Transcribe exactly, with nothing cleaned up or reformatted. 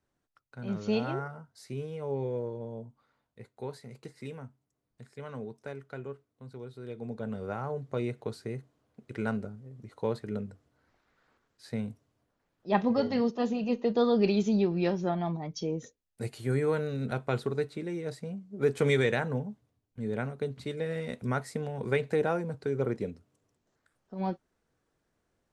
¿En serio? Canadá, sí, o Escocia. Es que el clima, el clima nos gusta el calor, entonces por eso sería como Canadá, un país escocés, Irlanda, eh, Escocia, Irlanda. Sí. ¿Y a poco te Eh, gusta así que esté todo gris y lluvioso? No manches. es que yo vivo en, para el sur de Chile y así. De hecho, mi verano, mi verano acá en Chile, máximo veinte grados y me estoy derritiendo. Como